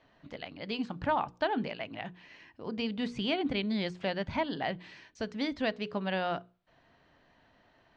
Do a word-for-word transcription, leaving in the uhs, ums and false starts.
inte längre. Det är ingen som pratar om det längre. Och det, du ser inte det i nyhetsflödet heller. Så att vi tror att vi kommer att